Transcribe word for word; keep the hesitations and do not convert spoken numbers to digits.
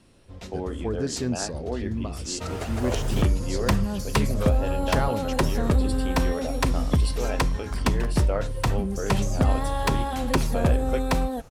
For, for this insult, you must, if you wish to TeamViewer, but you can go ahead and download TeamViewer, which is team viewer dot com. Just go ahead and click here, start full version. Now it's free. Just go ahead and click